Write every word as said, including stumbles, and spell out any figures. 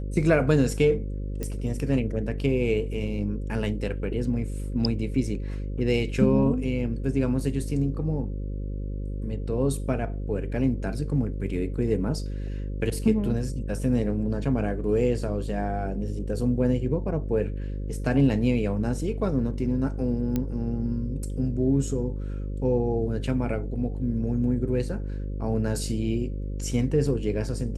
Sí, claro, bueno, es que, es que tienes que tener en cuenta que em, a la intemperie es muy, f- muy difícil. Y de hecho, Ujú. em, pues digamos, ellos tienen como métodos para poder calentarse, como el periódico y demás, pero es que tú Ujú. necesitas tener una chamarra gruesa, o sea, necesitas un buen equipo para poder estar en la nieve. Y aún así, cuando uno tiene una, un, un, un buzo o una chamarra como muy, muy gruesa, aún así sientes o llegas a sentir